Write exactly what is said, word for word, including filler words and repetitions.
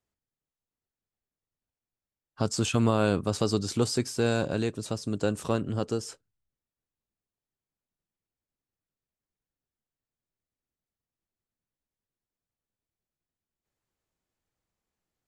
Hattest du schon mal, was war so das lustigste Erlebnis, was du mit deinen Freunden hattest?